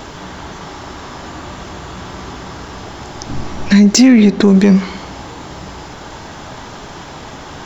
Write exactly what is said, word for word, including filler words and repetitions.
найди в ютубе